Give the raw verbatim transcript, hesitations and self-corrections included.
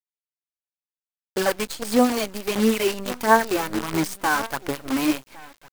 La decisione di venire in Italia non è stata per me